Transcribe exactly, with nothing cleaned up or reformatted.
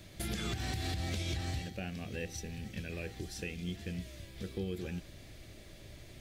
In a band like this, in, in a local scene, you can record when